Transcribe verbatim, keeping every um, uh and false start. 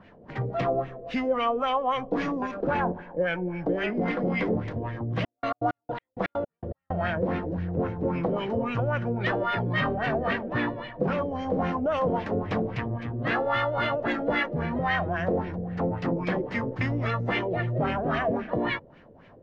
Make you feel so fine.